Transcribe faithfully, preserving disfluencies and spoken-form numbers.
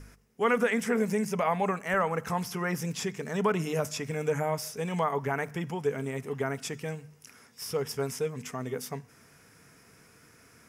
One of the interesting things about our modern era when it comes to raising chicken, anybody here has chicken in their house? Any of my organic people, they only eat organic chicken? It's so expensive, I'm trying to get some.